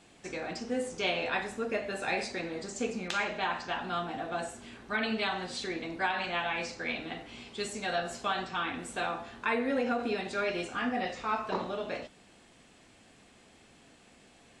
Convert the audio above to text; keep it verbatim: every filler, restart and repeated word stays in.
And to this day, I just look at this ice cream and it just takes me right back to that moment of us running down the street and grabbing that ice cream and just, you know, those fun times. So I really hope you enjoy these. I'm going to top them a little bit.